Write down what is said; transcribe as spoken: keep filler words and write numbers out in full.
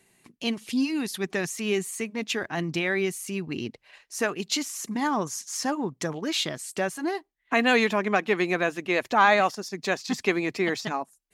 infused with Osea's signature Undaria seaweed. So it just smells so delicious, doesn't it? I know you're talking about giving it as a gift. I also suggest just giving it to yourself.